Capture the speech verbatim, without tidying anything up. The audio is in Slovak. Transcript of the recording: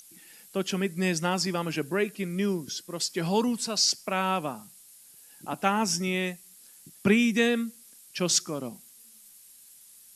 To, čo my dnes nazývame, že breaking news, proste horúca správa. A tá znie, prídem čoskoro.